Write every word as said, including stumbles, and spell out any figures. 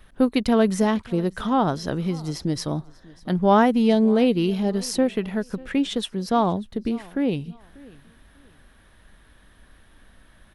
who could tell exactly the cause of his dismissal, and why the young lady had asserted her capricious resolve to be free.